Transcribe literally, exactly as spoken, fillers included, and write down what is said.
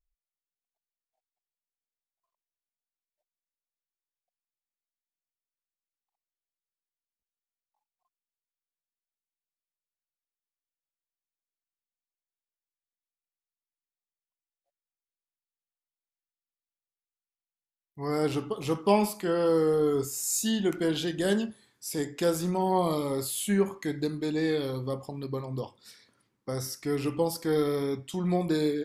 Ouais, je, je pense que si le P S G gagne, c'est quasiment euh, sûr que Dembélé euh, va prendre le ballon d'or. Parce que je pense que tout le monde est,